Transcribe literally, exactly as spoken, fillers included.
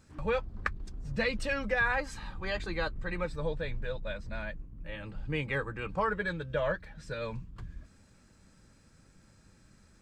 Well, it's day two, guys. We actually got pretty much the whole thing built last night, and me and Garrett were doing part of it in the dark, so